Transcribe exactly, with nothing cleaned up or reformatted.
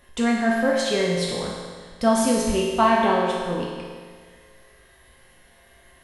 During her first year in the store, Dulcie was paid five dollars per week.